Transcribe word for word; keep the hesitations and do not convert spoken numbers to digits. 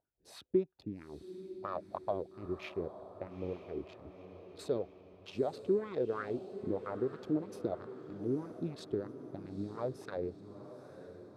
speak to you about the whole leadership and motivation. So, just to reiterate, November the twenty-seventh, noon Eastern, in the U S A,